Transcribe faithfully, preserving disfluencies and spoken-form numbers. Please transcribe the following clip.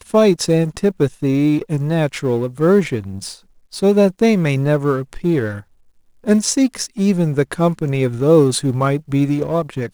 fights antipathy and natural aversions, so that they may never appear, and seeks even the company of those who might be the object